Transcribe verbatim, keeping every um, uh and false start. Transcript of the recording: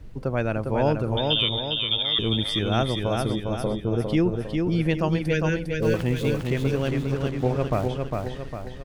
volta, vai dar a volta, volta, volta, a universidade, vão falar sobre aquilo, aquilo, e eventualmente vai dar o ranginho, que é, mas ele é muito bom rapaz.